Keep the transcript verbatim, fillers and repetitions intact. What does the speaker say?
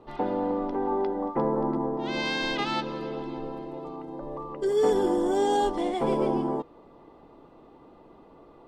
Ooh, babe.